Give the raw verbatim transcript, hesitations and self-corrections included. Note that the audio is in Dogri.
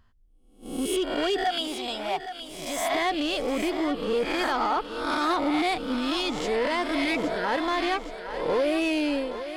उसी कोई तमीज नहीं है। जिसलै में ओह्दे कोल खड़ोते दा तां उन्नै इन्नी जोरै कन्नै डकार मारेआ, ओए।